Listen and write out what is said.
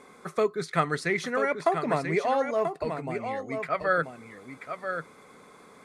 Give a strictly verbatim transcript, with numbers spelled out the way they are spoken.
focused conversation around Pokemon. We all love Pokemon here. We cover. We cover.